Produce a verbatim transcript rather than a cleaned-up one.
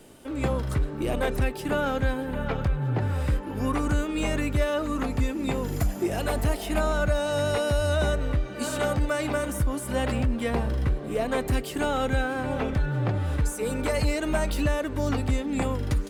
Yok yana tekrarı Gururum yerge urgum yok yana tekrarı İşanmayman sözlerimge yana tekrarı Senga ermaklar bo'lgim yok